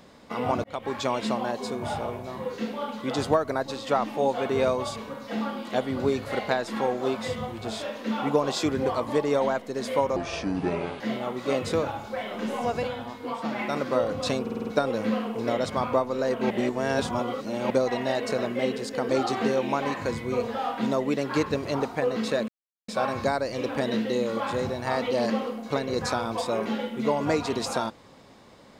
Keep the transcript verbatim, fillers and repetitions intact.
I'm on a couple joints on that too, so you know, we just working. I just dropped four videos every week for the past four weeks. We just we going to shoot a, a video after this photo shoot. You know, we getting to it. What video? Thunderbird, Chain Thunder. You know, that's my brother label, B Wans. You know, building that till the majors come, major deal money, cause we, you know, we didn't get them independent checks. I done got an independent deal. Jay done had that plenty of times, so we going major this time.